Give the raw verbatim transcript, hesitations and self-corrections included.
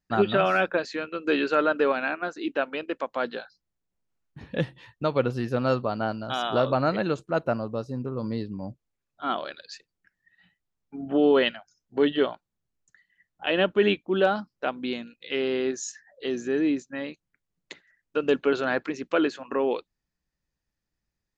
escuchado una ¿Nanas? canción donde ellos hablan de bananas y también de papayas. No, pero sí son las bananas. Ah, Las bananas ok. y los plátanos va siendo lo mismo. Ah, bueno, sí. Bueno, voy yo. Hay una película, también es, es de Disney, donde el personaje principal es un robot.